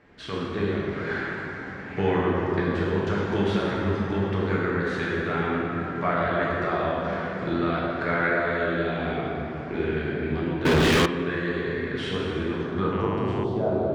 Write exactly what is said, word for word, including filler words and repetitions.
soltera por, entre otras cosas, los costos que representan para el Estado la carga de la eh, manutención de, de los, de los costos sociales.